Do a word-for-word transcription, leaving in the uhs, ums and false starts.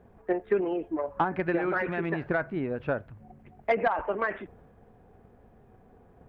astensionismo. Anche delle ultime amministrative, certo. Esatto, ormai ci